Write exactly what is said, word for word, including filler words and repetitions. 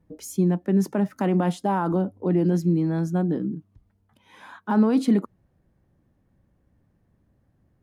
piscina apenas para ficar embaixo da água, olhando as meninas nadando. À noite, ele